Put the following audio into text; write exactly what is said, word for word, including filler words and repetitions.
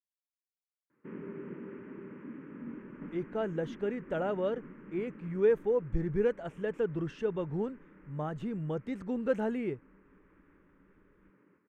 एका लष्करी तळावर एक युएफओ भिरभिरत असल्याचं दृश्य बघून माझी मतीच गुंग झालीये.